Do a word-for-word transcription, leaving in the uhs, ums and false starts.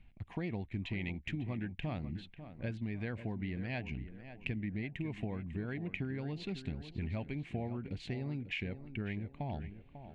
A cradle containing two hundred tons, as may therefore be imagined, can be made to afford very material assistance in helping forward a sailing ship during a calm.